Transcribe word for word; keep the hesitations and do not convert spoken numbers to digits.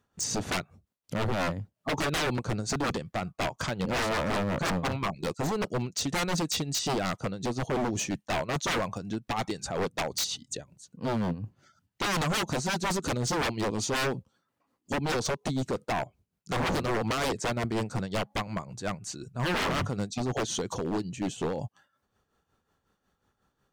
吃饭。OK OK， 那我们可能是六点半到，看有没有看帮忙的。可是呢，我们其他那些亲戚啊，可能就是会陆续到，那最晚可能就是八点才会到齐这样子。嗯，对。然后可是就是可能是我们有的时候，我们有时候第一个到。然后可能我妈也在那边，可能要帮忙这样子。然后我妈可能就是会随口问一句说：“